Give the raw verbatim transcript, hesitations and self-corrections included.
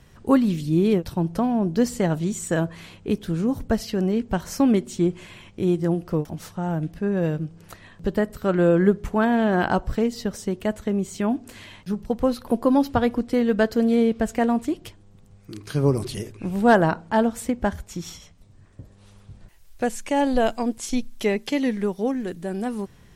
Olivier, trente ans de service, est toujours passionné par son métier. Et donc, on fera un peu, euh, peut-être le, le point après sur ces quatre émissions. Je vous propose qu'on commence par écouter le bâtonnier Pascal Antique. Très volontiers. Voilà, alors c'est parti. Pascal Antique, quel est le rôle d'un avocat ?